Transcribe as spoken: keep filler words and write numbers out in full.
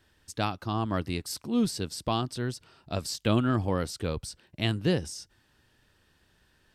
dot com are the exclusive sponsors of Stoner Horoscopes, and this